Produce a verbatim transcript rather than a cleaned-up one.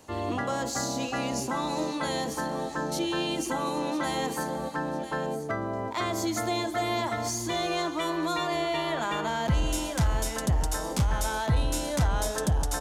but she's homeless, she's homeless. As she stands there singing for money, la la dee, la dee, la, la la dee, la la.